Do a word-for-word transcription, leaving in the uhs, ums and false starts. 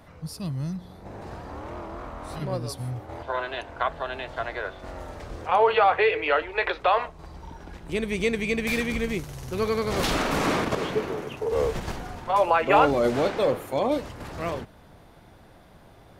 What's up, man? Sorry about this, man. Running in. Cops running in, trying to get us. How are y'all hitting me? Are you niggas dumb? Get in the V, get in the V, get in the V, get in the V, get in the V. Go, go, go, go, go. Bro, like y'all. Bro, like what the fuck? Bro.